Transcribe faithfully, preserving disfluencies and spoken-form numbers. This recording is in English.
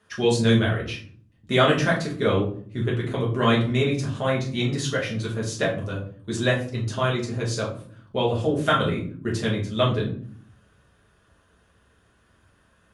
towards no marriage. The unattractive girl, who had become a bride merely to hide the indiscretions of her stepmother, was left entirely to herself, while the whole family, returning to London,